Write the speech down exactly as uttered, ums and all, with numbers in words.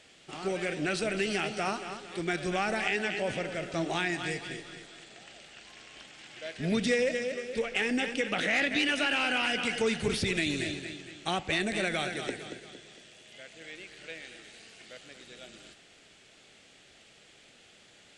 आपको अगर नजर नहीं आता तो मैं दोबारा ऐनक ऑफर करता हूं, आए देखें। मुझे तो ऐनक के बगैर भी नजर आ रहा है कि कोई कुर्सी नहीं है। आप ऐनक लगा के देखो।